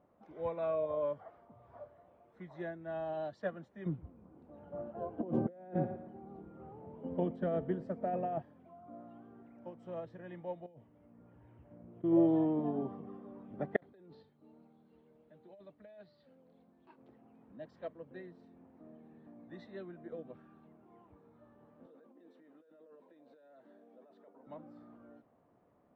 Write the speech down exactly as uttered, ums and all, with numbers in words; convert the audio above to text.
To all our Fijian uh, Sevens team, Coach Ben, Coach uh, Bill Satala, Coach uh, Cyril Mbombo, to the captains, and to all the players. Next couple of days, this year will be over. So that means we've learned a lot of things uh, the last couple of months.